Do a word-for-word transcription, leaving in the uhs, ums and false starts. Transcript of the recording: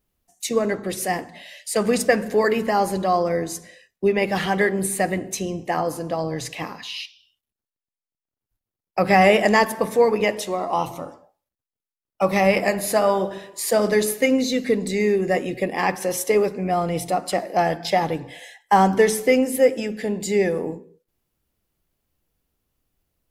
two hundred percent. So if we spend forty thousand dollars, we make one hundred seventeen thousand dollars cash. Okay. And that's before we get to our offer. Okay. And so, so there's things you can do that you can access. Stay with me, Melanie. Stop ch uh, chatting. Um, there's things that you can do